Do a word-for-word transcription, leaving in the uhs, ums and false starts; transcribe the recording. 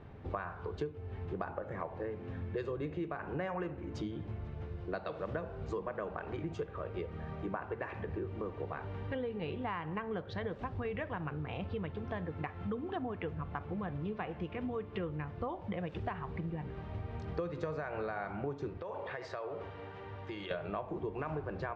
và tổ chức thì bạn vẫn phải học thêm, để rồi đến khi bạn leo lên vị trí là tổng giám đốc rồi bắt đầu bạn nghĩ đến chuyện khởi nghiệp thì bạn mới đạt được cái ước mơ của bạn. Cái Ly nghĩ là năng lực sẽ được phát huy rất là mạnh mẽ khi mà chúng ta được đặt đúng cái môi trường học tập của mình. Như vậy thì cái môi trường nào tốt để mà chúng ta học kinh doanh? Tôi thì cho rằng là môi trường tốt hay xấu thì nó phụ thuộc năm mươi phần trăm